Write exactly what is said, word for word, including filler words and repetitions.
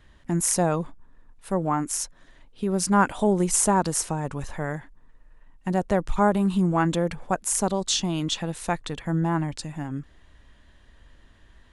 And so, for once, he was not wholly satisfied with her, and at their parting he wondered what subtle change had affected her manner to him.